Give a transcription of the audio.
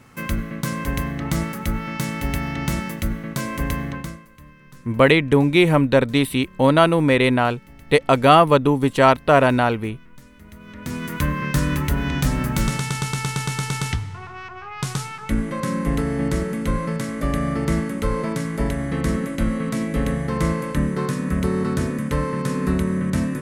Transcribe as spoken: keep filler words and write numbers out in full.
ਬੜੀ ਡੂੰਘੀ ਹਮਦਰਦੀ ਸੀ ਉਹਨਾਂ ਨੂੰ ਮੇਰੇ ਨਾਲ, ਤੇ ਅਗਾਂਹ-ਵਧੂ ਵਿਚਾਰਧਾਰਾ ਨਾਲ ਵੀ.